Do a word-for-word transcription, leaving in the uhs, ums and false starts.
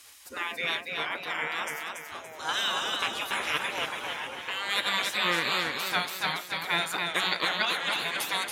Thank you for having me. So, so, so, because I really, really understand